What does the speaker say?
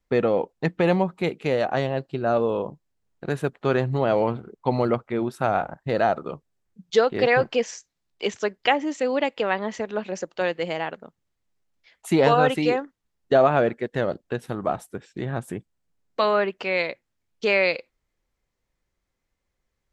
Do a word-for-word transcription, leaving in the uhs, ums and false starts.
pero esperemos que, que hayan alquilado receptores nuevos como los que usa Gerardo, Yo que es creo un- que es- estoy casi segura que van a ser los receptores de Gerardo. si es así, Porque, ya vas a ver que te, te salvaste, si es así. porque que